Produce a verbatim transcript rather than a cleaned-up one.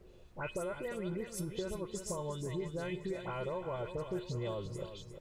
از طرفی هم انگلیس بوشهر را واسه ساماندهی جنگ توی عراق و اطرافش نیاز داشت.